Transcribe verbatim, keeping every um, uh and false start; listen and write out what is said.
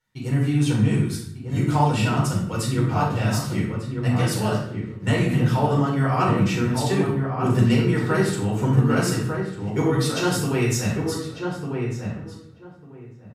The interviews or news. You call the shots on what's in your podcast queue. And guess what? Now you can call them on your auto insurance too with the Name Your Price tool from Progressive. It works just the way it sounds.